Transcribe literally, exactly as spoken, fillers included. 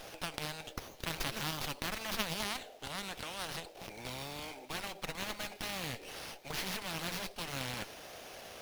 también cancelados, o pero no sabía, ¿verdad? Le acabo de decir. No, bueno, primeramente, muchísimas gracias por,